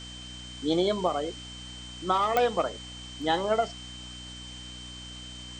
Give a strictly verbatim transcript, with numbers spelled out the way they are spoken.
ഇനിയും പറയും, നാളെയും പറയും. ഞങ്ങളുടെ